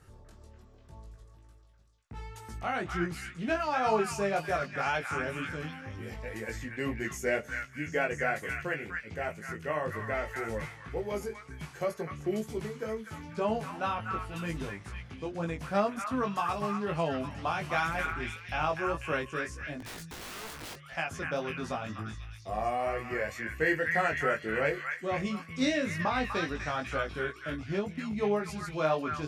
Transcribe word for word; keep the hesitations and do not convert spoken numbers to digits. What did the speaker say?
All right, Juice. You know how I always say I've got a guy for everything? Yeah, yes, you do, Big Seth. You've got a guy for printing, a guy for cigars, a guy for, what was it? Custom pool flamingos? Don't knock the flamingos. But when it comes to remodeling your home, my guy is Alvaro Freitas and Casabella Design Group. Ah, uh, yes, your favorite contractor, right? Well, he is my favorite contractor, and he'll be yours as well with just